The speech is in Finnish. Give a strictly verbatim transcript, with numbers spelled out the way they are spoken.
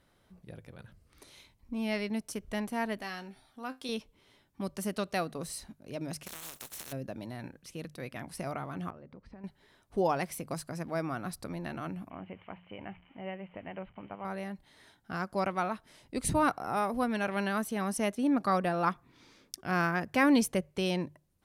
järkevänä. Niin, eli nyt sitten säädetään laki, mutta se toteutus ja myöskin rahoituksen löytäminen siirtyy ikään kuin seuraavan hallituksen huoleksi, koska se voimaanastuminen on, on sitten vasta siinä edellisten eduskuntavaalien ää, korvalla. Yksi huo, ää, huomionarvoinen asia on se, että viime kaudella ää, käynnistettiin